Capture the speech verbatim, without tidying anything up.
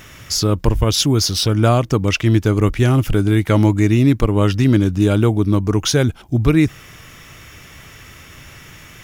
Së përfaqësuese së lartë të Bashkimit Evropian, Federica Mogherini, për vazhdimin e dialogut në Bruksel, u bëri